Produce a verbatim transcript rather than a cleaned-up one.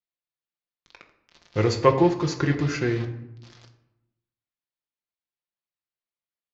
Распаковка скрепышей.